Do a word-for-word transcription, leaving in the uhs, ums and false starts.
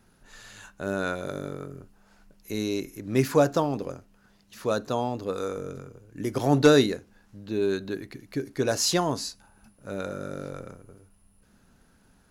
Euh, et, mais il faut attendre. Il faut attendre euh, les grands deuils de, de, que, que la science euh,